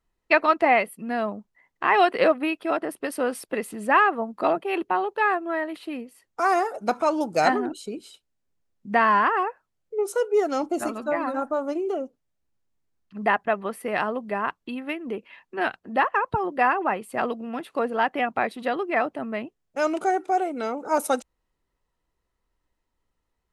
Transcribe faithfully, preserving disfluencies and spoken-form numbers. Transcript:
que acontece? Não. Aí outra- eu vi que outras pessoas precisavam, coloquei ele para alugar no L X. Ah, é? Dá pra alugar no Aham. L X? Dá Não sabia, não. pra Pensei que só alugar. dava pra vender. Dá para você alugar e vender. Não, dá para alugar, uai. Você aluga um monte de coisa lá, tem a parte de aluguel também. Eu nunca reparei, não. Ah, só